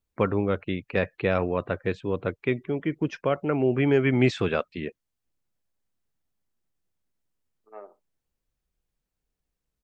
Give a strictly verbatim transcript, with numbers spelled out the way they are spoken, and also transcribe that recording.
पढ़ूंगा कि क्या क्या हुआ था, कैसे हुआ था, कि, क्योंकि कुछ पार्ट ना मूवी में भी मिस हो जाती है। हाँ